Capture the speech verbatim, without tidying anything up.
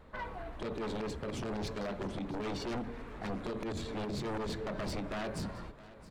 totes les persones que la constitueixen, amb totes les seves capacitats